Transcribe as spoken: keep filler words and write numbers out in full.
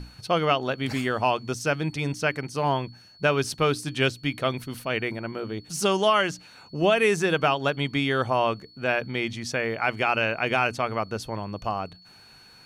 Talk about Let Me Be Your Hog, the seventeen-second song that was supposed to just be kung fu fighting in a movie. So, Lars, what is it about Let Me Be Your Hog that made you say, I've got to I got to talk about this one on the pod?